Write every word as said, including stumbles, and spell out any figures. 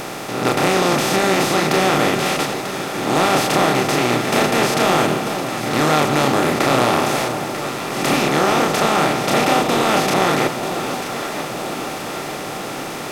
The payload seriously damaged. Last target team, get this done. You're outnumbered and cut off. Team, you're out of time. Take out the last target.